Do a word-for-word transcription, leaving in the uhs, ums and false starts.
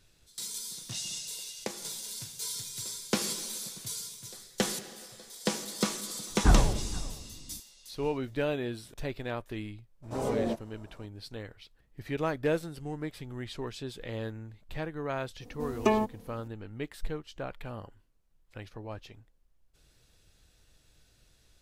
So what we've done is taken out the noise from in between the snares. If you'd like dozens more mixing resources and categorized tutorials, you can find them at mix coach dot com. Thanks for watching.